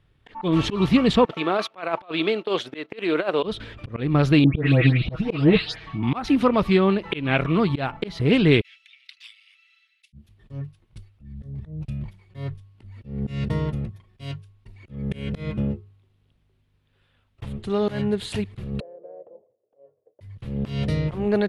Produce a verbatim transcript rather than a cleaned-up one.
Con soluciones óptimas para pavimentos deteriorados, problemas de impermeabilización. Más información en Arnoia S L. To the land of sleep, I'm gonna